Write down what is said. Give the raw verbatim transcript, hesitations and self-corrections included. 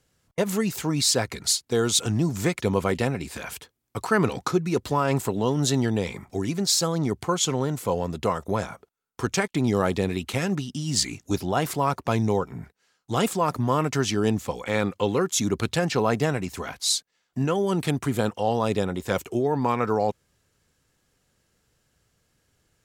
Every three seconds, there's a new victim of identity theft. A criminal could be applying for loans in your name or even selling your personal info on the dark web. Protecting your identity can be easy with LifeLock by Norton. LifeLock monitors your info and alerts you to potential identity threats. No one can prevent all identity theft or monitor all